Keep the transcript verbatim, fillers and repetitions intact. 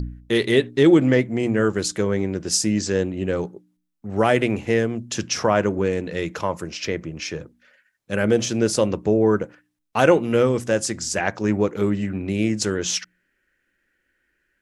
it, it, it would make me nervous going into the season, you know, riding him to try to win a conference championship. And I mentioned this on the board. I don't know if that's exactly what O U needs or is